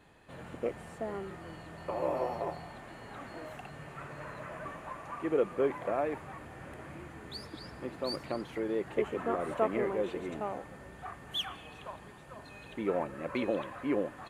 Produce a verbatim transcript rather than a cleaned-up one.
Get some. Oh. Give it a boot, Dave. Next time it comes through there, kick the bloody thing. Here it goes again. Behind, now behind, behind.